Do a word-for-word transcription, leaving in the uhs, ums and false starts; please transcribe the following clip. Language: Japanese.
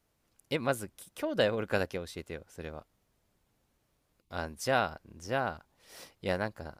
え、まず、き兄弟おるかだけ教えてよ、それは。あ、じゃあ、じゃあ、いや、なんか、